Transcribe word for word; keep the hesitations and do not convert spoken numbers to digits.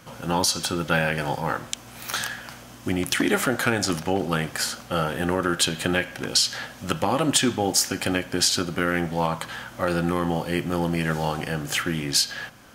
and also to the diagonal arm. We need three different kinds of bolt lengths uh, in order to connect this. The bottom two bolts that connect this to the bearing block are the normal eight millimeter long M threes.